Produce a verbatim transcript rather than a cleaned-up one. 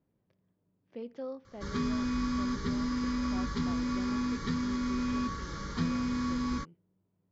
Fatal familial insomnia is caused by a genetic mutation in a tyrosine protein.